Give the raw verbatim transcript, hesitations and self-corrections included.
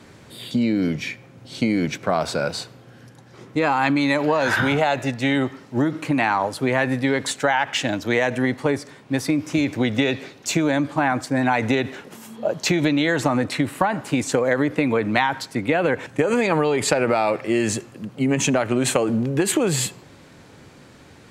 huge, huge process. Yeah, I mean, it was. We had to do root canals. We had to do extractions. We had to replace missing teeth. We did two implants, and then I did uh, two veneers on the two front teeth so everything would match together. The other thing I'm really excited about is, you mentioned Doctor Loosfeld. This was